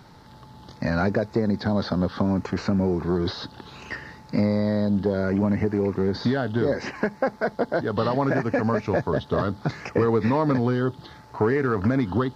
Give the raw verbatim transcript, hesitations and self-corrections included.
And I got Danny Thomas on the phone through some old ruse. And uh, you want to hear the old ruse? Yeah, I do. Yes. Yeah, but I want to do the commercial first, all right? Okay. We're with Norman Lear, creator of many great